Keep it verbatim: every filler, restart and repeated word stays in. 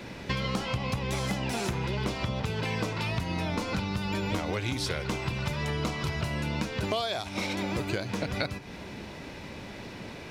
Now, what he said. Oh, yeah. Okay.